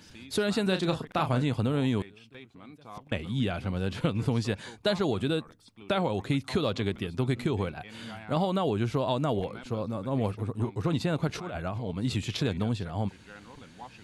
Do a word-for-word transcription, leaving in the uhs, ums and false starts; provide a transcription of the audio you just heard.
虽然现在这个大环境很多人有美意啊什么的这种东西，但是我觉得待会儿我可以 Q 到这个点，都可以 Q 回来。然后那我就说哦，那我说那那我我说我说你现在快出来，然后我们一起去吃点东西，然后